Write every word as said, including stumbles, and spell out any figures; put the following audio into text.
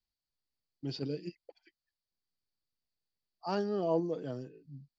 Mesela ilk aynen Allah yani